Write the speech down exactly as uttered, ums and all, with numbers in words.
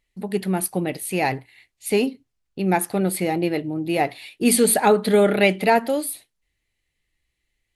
un poquito más comercial, ¿sí? Y más conocida a nivel mundial. Y sus autorretratos